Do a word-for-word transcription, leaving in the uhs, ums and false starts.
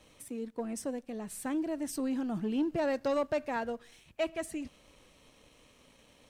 decir con eso de que la sangre de su Hijo nos limpia de todo pecado, es que si